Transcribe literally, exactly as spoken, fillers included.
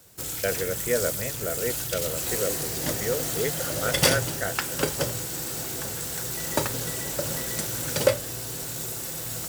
Desgraciadament, la resta de la seva producció és massa escassa.